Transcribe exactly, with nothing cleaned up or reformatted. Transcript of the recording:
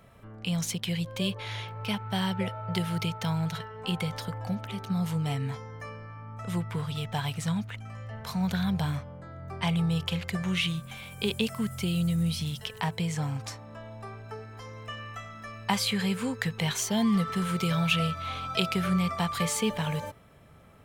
et en sécurité, capable de vous détendre et d'être complètement vous-même. Vous pourriez par exemple prendre un bain, allumer quelques bougies et écouter une musique apaisante. Assurez-vous que personne ne peut vous déranger et que vous n'êtes pas pressé par le